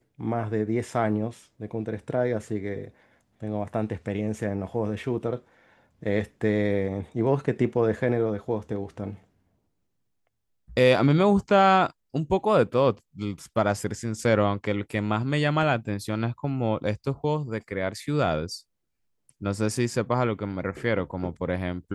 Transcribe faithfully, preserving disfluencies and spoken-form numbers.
más de diez años de Counter-Strike, así que tengo bastante experiencia en los juegos de shooter. Este, ¿y vos qué tipo de género de juegos te gustan? Eh, a mí me gusta un poco de todo, l- para ser sincero, aunque el que más me llama la atención es como estos juegos de crear ciudades. No sé si sepas a lo que me refiero, como por ejemplo